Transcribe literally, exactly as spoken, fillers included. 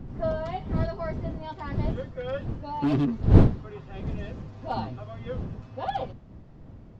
Good. How are the horses in the alpacas? They're good. Good. Everybody's hanging in. Good. How about you? Good.